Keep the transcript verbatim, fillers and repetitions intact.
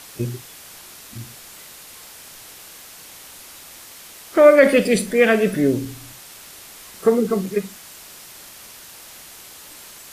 Cosa che ti ispira di più? Come, come-